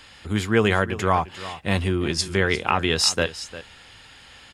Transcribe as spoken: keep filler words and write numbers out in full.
who's really hard to draw and who is very obvious that